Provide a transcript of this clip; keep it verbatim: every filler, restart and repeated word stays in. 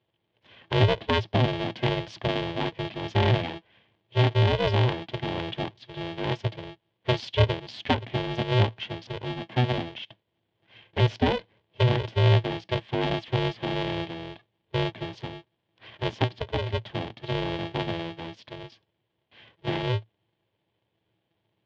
I looked past Barry at her school working-class area. He had no desire to go into Oxford University. Her students struck him as obnoxious and overprivileged. Instead, he went to the university farthest from his home in England, Newcastle, and subsequently taught at a number of other universities. Then,